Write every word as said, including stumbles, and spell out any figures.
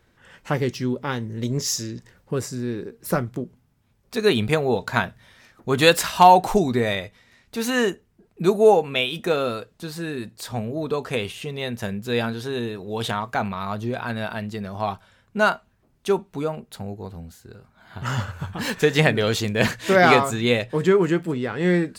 他可以去按零食或是散步。这个影片我有看，我觉得超酷的耶，就是如果每一个就是宠物都可以训练成这样，就是我想要干嘛然后就去按那个按键的话，那就不用宠物沟通师了。最近很流行的一个职业、啊、我觉得我觉得不一样，因为